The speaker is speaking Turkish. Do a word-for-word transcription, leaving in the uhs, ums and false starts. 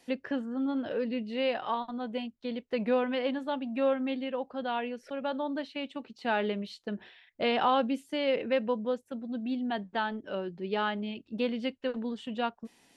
böyle kızının öleceği ana denk gelip de görme, en azından bir görmeleri o kadar yıl sonra, ben onda şeyi çok içerlemiştim. Ee, abisi ve babası bunu bilmeden öldü. Yani gelecekte buluşacaklar.